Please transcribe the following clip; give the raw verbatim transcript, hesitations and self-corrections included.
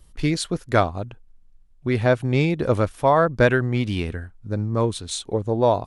peace with God, we have need of a far better mediator than Moses or the law.